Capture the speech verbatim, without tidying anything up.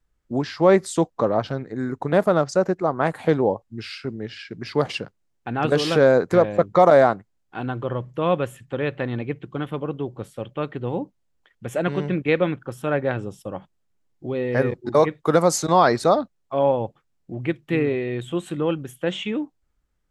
وشوية سكر عشان الكنافة نفسها تطلع معاك حلوة، مش مش مش وحشة. انا عاوز اقول تبقاش لك، تبقى آه، مسكرة يعني. انا جربتها بس الطريقه التانية. انا جبت الكنافه برضو وكسرتها كده اهو، بس انا كنت امم. جايبها متكسره جاهزه الصراحه. و... حلو، اللي هو وجبت الكنافة الصناعي صح؟ اه وجبت امم. صوص اللي هو البيستاشيو.